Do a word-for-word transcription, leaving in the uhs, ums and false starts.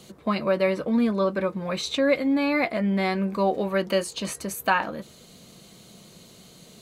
the point where there's only a little bit of moisture in there, and then go over this just to style it.